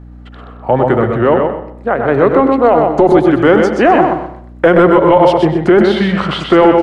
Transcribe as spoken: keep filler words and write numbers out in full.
Hanneke, dankjewel. Ja, jij ook dankjewel. Tof dat je er bent. Ja. En we hebben als intentie gesteld